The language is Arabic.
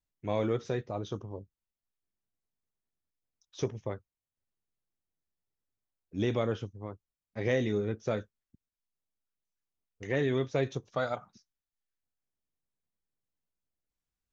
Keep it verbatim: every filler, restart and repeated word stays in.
ما هو الويب سايت على شوبيفاي. شوبيفاي. ليه بره شوبيفاي؟ غالي الويب سايت. غالي الويب سايت، شوبيفاي ارخص.